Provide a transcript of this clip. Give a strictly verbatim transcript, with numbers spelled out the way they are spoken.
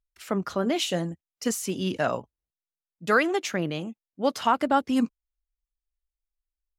from clinician to C E O. During the training, we'll talk about the